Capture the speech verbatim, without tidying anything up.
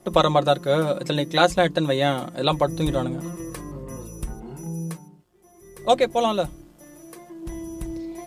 போகிற மாதிரி தான் இருக்கு. இதில் நீ கிளாஸ்லாம் எடுத்துன்னு வையன், எல்லாம் படுத்து தூங்கிடுவானுங்க. ஓகே போகலாம்ல.